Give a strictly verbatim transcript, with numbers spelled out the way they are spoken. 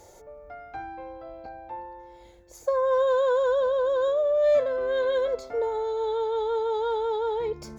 Silent night,